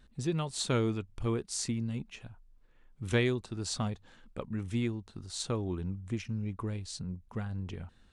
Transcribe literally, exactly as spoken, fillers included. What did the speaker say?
Is it not so that poets see nature, veiled to the sight, but revealed to the soul in visionary grace and grandeur?